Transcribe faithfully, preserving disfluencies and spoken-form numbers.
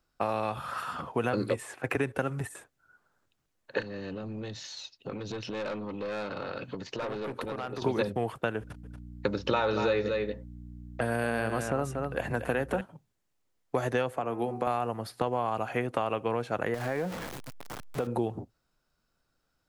اه. ال- ولمس، فاكر انت لمس؟ آه لمس لمس ديت اللي هي انه اللي هي كانت بتتلعب ازاي؟ ممكن ممكن تكون اديك اسم عندكم اسم تاني. مختلف. كانت بتتلعب ازاي دي؟ آه مثلا احنا ثلاثة، واحد هيقف على جون بقى، على مصطبة، على حيطة، على جراج، على أي حاجة، ده الجون.